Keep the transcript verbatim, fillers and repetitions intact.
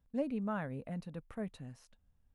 Lady Myrie entered a protest.